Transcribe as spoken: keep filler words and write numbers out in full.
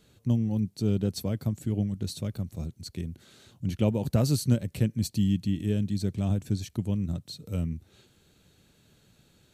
und äh, der Zweikampfführung und des Zweikampfverhaltens gehen. Und ich glaube, auch das ist eine Erkenntnis, die, die er in dieser Klarheit für sich gewonnen hat. Ähm,